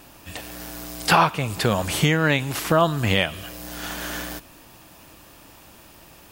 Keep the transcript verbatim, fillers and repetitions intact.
talking to him, hearing from him.